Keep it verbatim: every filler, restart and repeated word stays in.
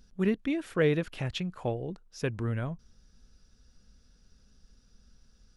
"Would it be afraid of catching cold?" said Bruno.